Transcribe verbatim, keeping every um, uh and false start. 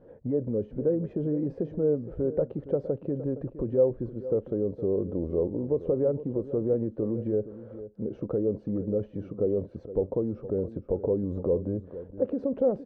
jedność. Wydaje mi się, że jesteśmy w takich czasach, kiedy tych podziałów jest wystarczająco dużo. Włocławianki, włocławianie to ludzie szukający jedności, szukający spokoju, szukający pokoju, zgody. Takie są czasy.